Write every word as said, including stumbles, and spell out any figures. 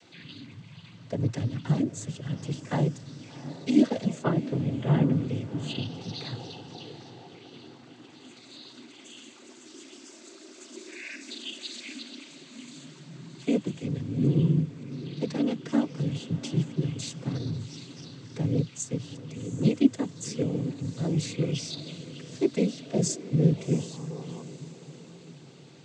damit deine Einzigartigkeit ihre Entfaltung in deinem Leben finden kann. Wir beginnen nun mit einer körperlichen tiefen Entspannung, damit sich die Meditation im Anschluss für dich bestmöglich